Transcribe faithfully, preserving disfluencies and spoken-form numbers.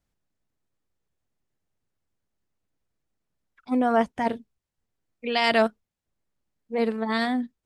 Uno va a estar, claro, ¿verdad?